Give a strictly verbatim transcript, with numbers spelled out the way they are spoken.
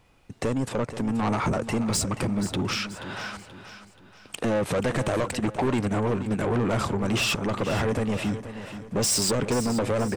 التاني اتفرجت منه على حلقتين بس ما كملتوش. آه فده كانت علاقتي بالكوري من اول من اوله لاخره، ماليش علاقه باي حاجه تانية فيه. بس الظاهر كده ان هم فعلا